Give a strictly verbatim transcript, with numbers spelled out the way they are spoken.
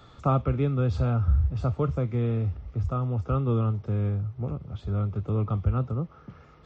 estaba perdiendo esa, esa fuerza que, que estaba mostrando durante, bueno, así durante todo el campeonato, ¿no?